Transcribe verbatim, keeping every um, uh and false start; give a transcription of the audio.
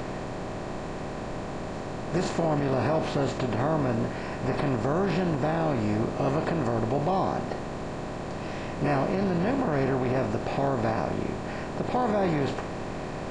This formula helps us determine the conversion value of a convertible bond. Now, in the numerator, we have the par value. The par value is